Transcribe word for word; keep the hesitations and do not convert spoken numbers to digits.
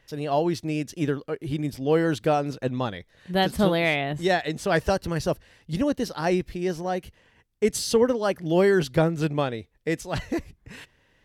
And he always needs either he needs lawyers, guns, and money. That's so, hilarious. Yeah, and so I thought to myself, you know what this I E P is like? It's sort of like lawyers, guns, and money. It's like